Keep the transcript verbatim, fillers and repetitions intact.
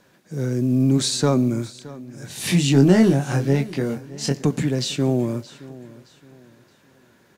euh, nous sommes fusionnels avec euh, cette population euh,